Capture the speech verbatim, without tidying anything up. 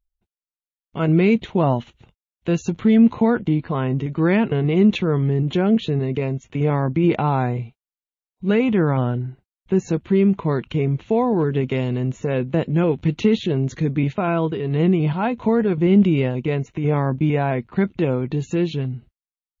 On May twelfth, the Supreme Court declined to grant an interim injunction against the R B I. Later on, the Supreme Court came forward again and said that no petitions could be filed in any High Court of India against the R B I crypto decision.